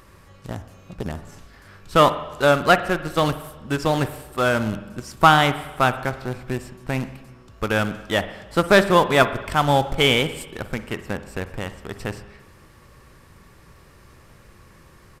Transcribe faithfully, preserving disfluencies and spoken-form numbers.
Yeah, that'd be nice. So, um, like I said, there's only there's only um, there's five five craft recipes, I think. But um, yeah. So first of all, we have the camo paste. I think it's meant to say paste, but it says